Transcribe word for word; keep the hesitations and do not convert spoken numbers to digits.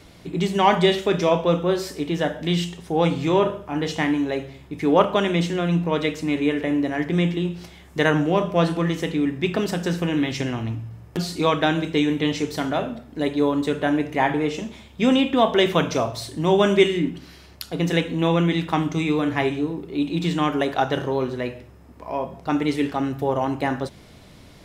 It is not just for job purpose, it is at least for your understanding. Like if you work on a machine learning projects in a real time, then ultimately there are more possibilities that you will become successful in machine learning. Once you are done with the internships and all, like you once you're done with graduation, you need to apply for jobs. No one will, I can say like no one will come to you and hire you. It, it is not like other roles, like uh, companies will come for on campus